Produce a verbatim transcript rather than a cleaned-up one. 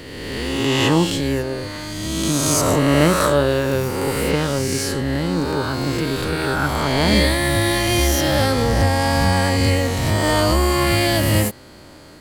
gens qui euh, qui se remettent euh, pour faire des sommets ou pour raconter des trucs incroyables.